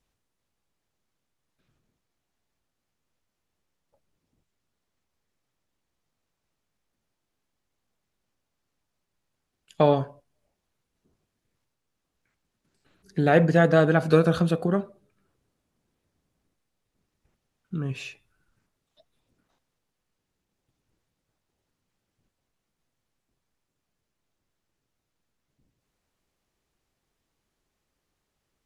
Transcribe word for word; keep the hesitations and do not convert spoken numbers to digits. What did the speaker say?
اه، اللعيب بتاعي ده بيلعب في الدوريات الخمسة الكبرى. ماشي.